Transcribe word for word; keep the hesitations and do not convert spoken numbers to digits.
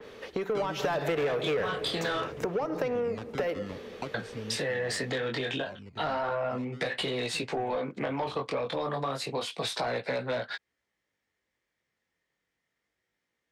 You can watch that video here. The one thing that se, se devo dirla, um, perché si può, è molto più autonoma, si può spostare per